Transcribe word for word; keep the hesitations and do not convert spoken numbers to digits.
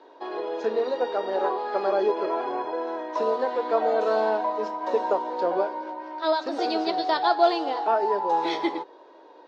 Senyumnya ke kamera kamera YouTube. Senyumnya ke kamera TikTok. Coba. Kalau aku senyum, senyumnya senyum. Ke kakak boleh nggak? Oh iya boleh.